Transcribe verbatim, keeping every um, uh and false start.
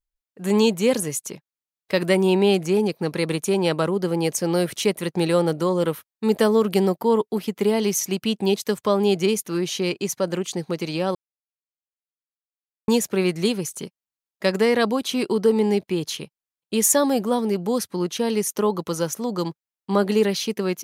Дни дерзости, когда, не имея денег на приобретение оборудования ценой в четверть миллиона долларов, металлурги Нукор ухитрялись слепить нечто вполне действующее из подручных материалов. Дни справедливости, когда и рабочие у доменной печи, и самый главный босс получали строго по заслугам, могли рассчитывать